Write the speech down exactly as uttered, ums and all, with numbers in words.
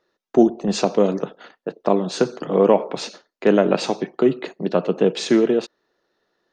Putin saab öelda, et tal on sõpru Euroopas, kellele sobib kõik, mida ta teeb Süürias.